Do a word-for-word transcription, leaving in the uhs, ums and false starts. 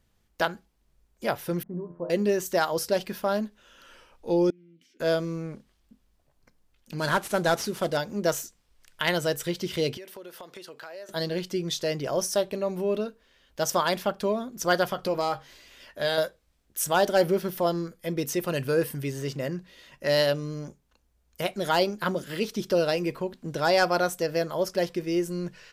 dann, ja, fünf Minuten vor Ende ist der Ausgleich gefallen. Und ähm, man hat es dann dazu verdanken, dass einerseits richtig reagiert wurde von Petro Kajes, an den richtigen Stellen die Auszeit genommen wurde. Das war ein Faktor. Ein zweiter Faktor war äh, zwei, drei Würfe vom M B C, von den Wölfen, wie sie sich nennen. Ähm, hätten rein, haben richtig doll reingeguckt. Ein Dreier war das, der wäre ein Ausgleich gewesen.